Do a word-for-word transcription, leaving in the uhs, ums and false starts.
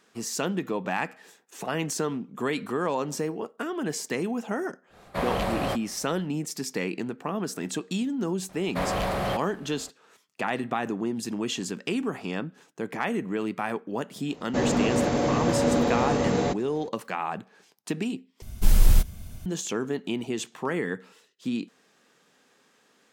his son to go back, find some great girl and say, well, I'm going to stay with her. No, his son needs to stay in the promised land. So even those things aren't just guided by the whims and wishes of Abraham. They're guided really by what he understands the promises of God and the will of God to be. The servant in his prayer, he